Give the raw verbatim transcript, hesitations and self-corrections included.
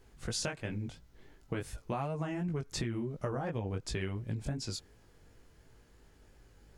for second, with La La Land with two, Arrival with two, and Fences.